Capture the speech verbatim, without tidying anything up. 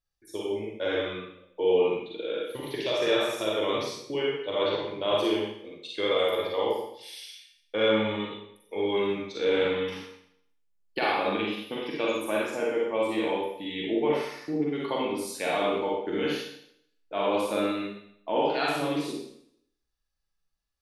gezogen. Ähm, und äh, fünfte Klasse, erstes Halbjahr war nicht so cool. Da war ich auf dem Gymnasium und ich gehöre da einfach nicht raus. Ähm, und ähm, ja, dann bin ich fünfte Klasse, zweites Halbjahr quasi auf die Oberschule gekommen, das Real und Haupt gemischt. Da war es dann auch erstmal nicht so